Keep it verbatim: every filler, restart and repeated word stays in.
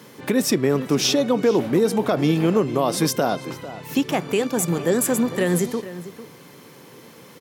Crescimento chegam pelo mesmo caminho no nosso estado. Fique atento às mudanças no trânsito